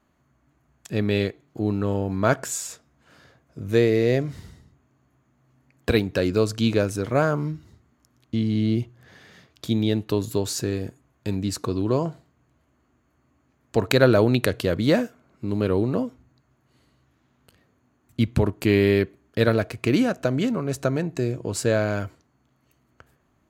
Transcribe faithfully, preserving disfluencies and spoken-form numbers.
M uno Max de treinta y dos gigas de RAM y quinientos doce en disco duro, porque era la única que había, número uno, y porque era la que quería también, honestamente. O sea,